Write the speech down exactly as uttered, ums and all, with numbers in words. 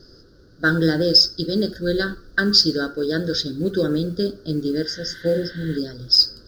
Bangladesh y Venezuela han sido apoyándose mutuamente en diversos foros mundiales.